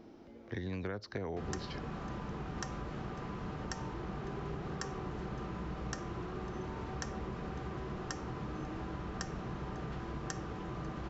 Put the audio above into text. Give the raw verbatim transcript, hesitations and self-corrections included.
Ленинградская область.